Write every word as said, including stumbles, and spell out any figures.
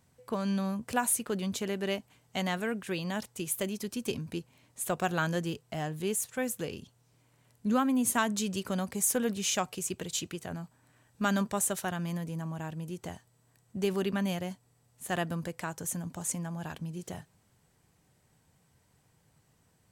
con un classico di un celebre and evergreen artista di tutti i tempi. Sto parlando di Elvis Presley. Gli uomini saggi dicono che solo gli sciocchi si precipitano, ma non posso fare a meno di innamorarmi di te. Devo rimanere? Sarebbe un peccato se non posso innamorarmi di te.